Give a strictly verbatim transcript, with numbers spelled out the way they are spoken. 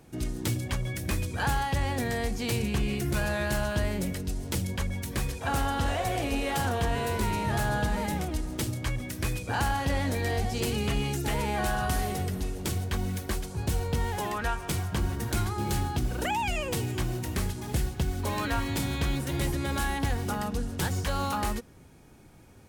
Bad energy far away. Away, away, away. Bad energy stay away. Ona, Ona, see me, see me, my head. I saw.